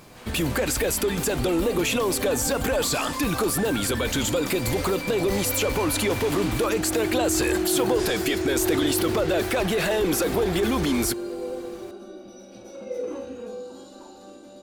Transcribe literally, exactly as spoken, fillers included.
Piłkarska stolica Dolnego Śląska zaprasza. Tylko z nami zobaczysz walkę dwukrotnego mistrza Polski o powrót do Ekstraklasy. W sobotę piętnastego listopada K G H M Zagłębie Lubin